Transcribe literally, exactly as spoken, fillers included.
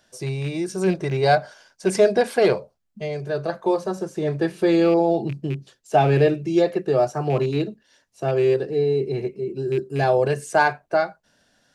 Sí, se sentiría, se siente feo. Entre otras cosas, se siente feo saber el día que te vas a morir, saber eh, eh, eh, la hora exacta.